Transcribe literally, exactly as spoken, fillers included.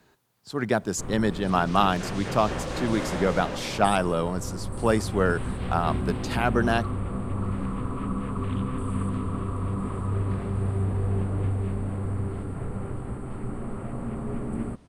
sort of got this image in my mind. So we talked two weeks ago about Shiloh, and it's this place where um, the tabernacle.